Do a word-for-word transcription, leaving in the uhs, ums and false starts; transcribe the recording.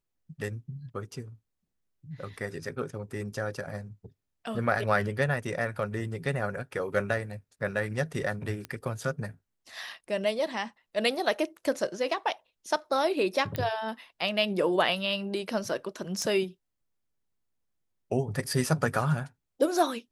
đến với trường. Ok, chị sẽ gửi thông tin cho cho An. Nhưng mà Ok. ngoài những cái này thì An còn đi những cái nào nữa, kiểu gần đây này, gần đây nhất thì An đi cái concert này. Gần đây nhất hả? Gần đây nhất là cái concert Giấy Gấp ấy. Sắp tới thì chắc ờ, An đang dụ bạn An đi concert của Thịnh Suy. Ồ, Thịnh Suy sắp tới có hả? Đúng rồi,